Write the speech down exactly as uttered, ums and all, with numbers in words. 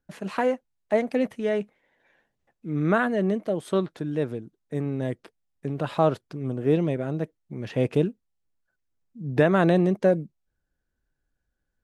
في الحياة ايا كانت هي ايه. معنى ان انت وصلت الليفل انك انتحرت من غير ما يبقى عندك مشاكل، ده معناه ان انت